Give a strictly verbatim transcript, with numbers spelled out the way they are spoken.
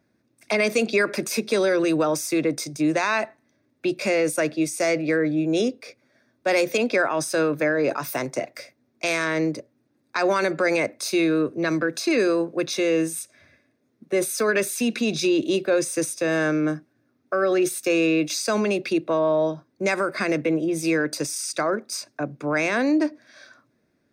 And I think you're particularly well suited to do that because, like you said, you're unique, but I think you're also very authentic. And I want to bring it to number two, which is this sort of C P G ecosystem, early stage, so many people, never kind of been easier to start a brand.